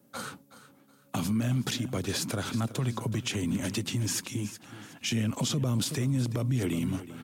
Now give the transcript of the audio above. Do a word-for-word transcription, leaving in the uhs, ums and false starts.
A v mém případě strach natolik obyčejný a dětinský, že jen osobám stejně zbabělým